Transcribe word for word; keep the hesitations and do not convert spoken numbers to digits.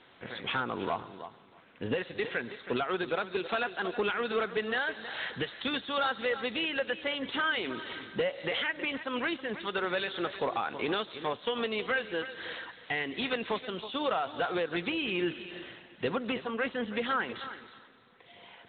Subhanallah. There is a difference. قُلْ أَعُوذُ بِرَبِّ الْفَلَقِ and قُلْ أَعُوذُ بِرَبِّ النَّاسِ. The two surahs were revealed at the same time. There, there had been some reasons for the revelation of Quran. You know, for so many verses, and even for some surahs that were revealed, there would be some reasons behind.